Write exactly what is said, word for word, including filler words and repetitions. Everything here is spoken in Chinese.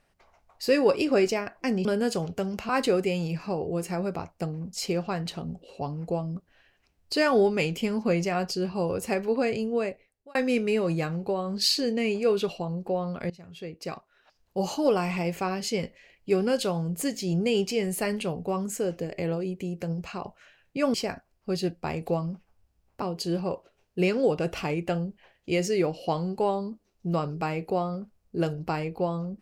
所以我一回家按你的那种灯泡，八九点以后我才会把灯切换成黄光，这样我每天回家之后才不会因为外面没有阳光，室内又是黄光而想睡觉。我后来还发现有那种自己内建三种光色的 L E D 灯泡，用下或是白光爆之后，连我的台灯也是有黄光、暖白光、冷白光、